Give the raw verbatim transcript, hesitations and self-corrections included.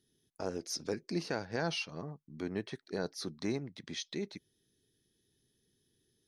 Als weltlicher Herrscher benötigt er zudem die Bestätigung